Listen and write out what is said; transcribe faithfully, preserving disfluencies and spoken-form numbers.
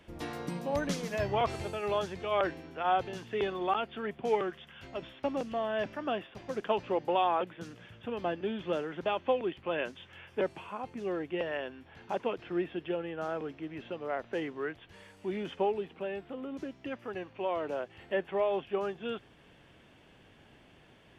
Good morning and welcome to Better Lawns and Gardens. I've been seeing lots of reports of some of my, from my horticultural blogs and some of my newsletters about foliage plants. They're popular again. I thought Teresa, Joni, and I would give you some of our favorites. We use foliage plants a little bit different in Florida. Ed Thralls joins us.